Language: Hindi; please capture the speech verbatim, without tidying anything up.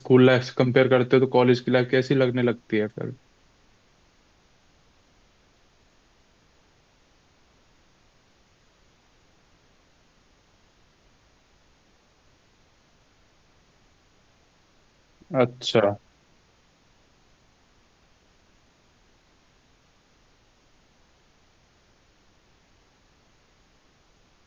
स्कूल लाइफ से कंपेयर करते हो तो कॉलेज की लाइफ कैसी लगने लगती है फिर? अच्छा।